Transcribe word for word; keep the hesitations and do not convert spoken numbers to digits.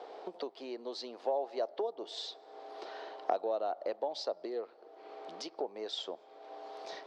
que nos envolve a todos. Agora, é bom saber de começo